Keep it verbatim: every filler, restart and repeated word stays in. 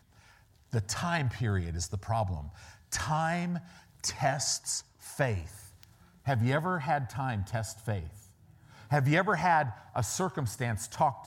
The time period is the problem. Time tests faith. Have you ever had time test faith? Have you ever had a circumstance talk